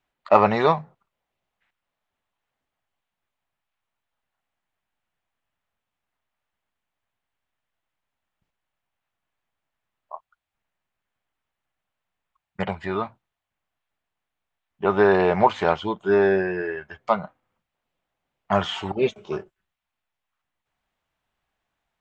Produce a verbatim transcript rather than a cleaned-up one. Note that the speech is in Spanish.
¿Ha venido? Gran ciudad. Yo de Murcia, al sur de, de España. Al sureste.